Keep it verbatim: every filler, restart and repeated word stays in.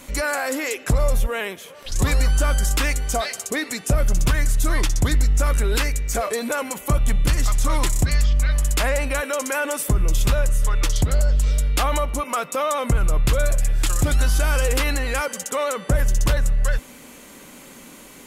Got hit close range. We be talking stick talk. We be talking bricks too. We be talking lick talk. And I'm a fucking bitch too. I ain't got no manners for no sluts. I'ma put my thumb in her butt. Took a shot of Henny, I be going crazy, crazy, crazy.